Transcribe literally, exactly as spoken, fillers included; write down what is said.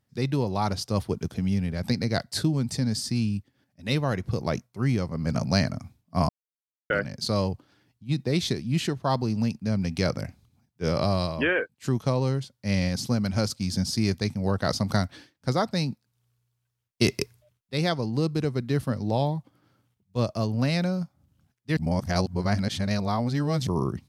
they do a lot of stuff with the community. I think they got two in Tennessee, and they've already put like three of them in Atlanta. Um, okay. So you they should you should probably link them together. The uh, yeah. True Colors and Slim and Huskies, and see if they can work out some kind. Because I think it, it they have a little bit of a different law, but Atlanta, there's more caliber behind the Chanel Lounge runs brewery.